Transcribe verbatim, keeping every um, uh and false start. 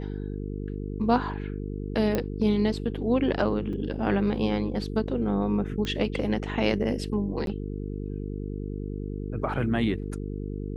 بحر. آه يعني الناس بتقول او العلماء يعني اثبتوا ان هو ما فيهوش اي كائنات حية، ده اسمه ايه؟ البحر الميت.